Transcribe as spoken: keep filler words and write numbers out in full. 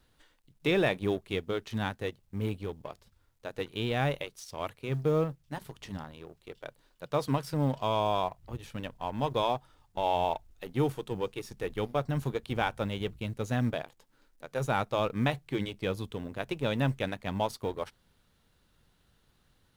Tényleg jó képből csinált egy még jobbat. Tehát egy á i egy szar képből nem fog csinálni jó képet. Tehát az maximum a, hogy is mondjam, a maga, a, egy jó fotóból készített jobbat nem fogja kiváltani egyébként az embert. Tehát ezáltal megkönnyíti az utómunkát. Igen, hogy nem kell nekem maszkolgatni